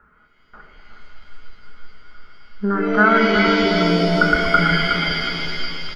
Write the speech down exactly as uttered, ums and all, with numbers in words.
Наталья Семеновская.